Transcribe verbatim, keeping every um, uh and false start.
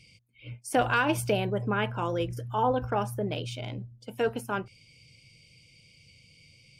So I stand with my colleagues all across the nation to focus on